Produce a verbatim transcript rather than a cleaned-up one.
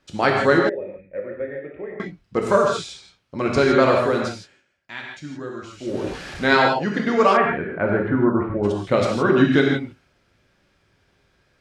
It's my Cradle and everything in between. But first, I'm going to tell you about our friends at Two Rivers Ford. Now, you can do what I did as a Two Rivers Ford customer, and you can